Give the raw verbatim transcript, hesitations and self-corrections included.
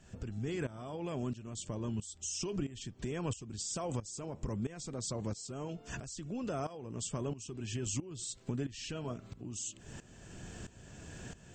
Primeira aula onde nós falamos sobre este tema, sobre salvação, a promessa da salvação. A segunda aula nós falamos sobre Jesus, quando ele chama os